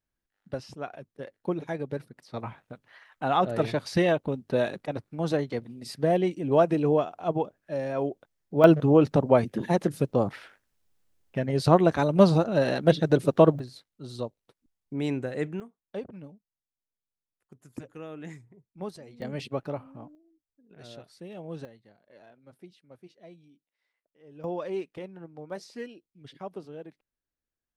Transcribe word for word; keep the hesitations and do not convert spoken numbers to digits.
بس لا انت كل حاجه بيرفكت صراحه. انا اكتر ايوه. شخصيه كنت كانت مزعجه بالنسبه لي الواد اللي هو ابو آه والد والتر وايت، هات الفطار. كان يظهر لك على مظهر آه مشهد الفطار بز- بالظبط. مين ده ابنه؟ ابنه. كنت بتكرهه ليه؟ مزعجه مش بكرهها، آه. الشخصيه مزعجه. آه، مفيش مفيش اي اللي هو ايه، كأن الممثل مش حافظ غير